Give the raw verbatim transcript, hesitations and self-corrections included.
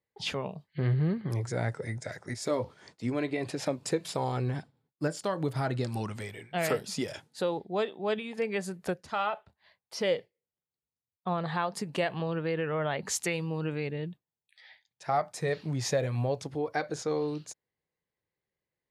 True. Mm-hmm. Exactly, exactly. So do you want to get into some tips on, let's start with how to get motivated All first. Right. Yeah. So what, what do you think is the top tip on how to get motivated or like stay motivated? Top tip, we said in multiple episodes,